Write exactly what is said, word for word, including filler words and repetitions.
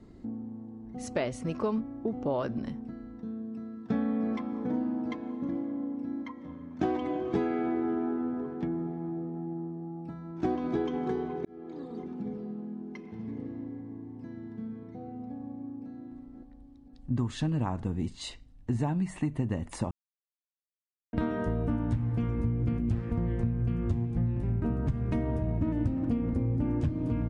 S pesnikom u podne. Dušan Radović. Zamislite, deco.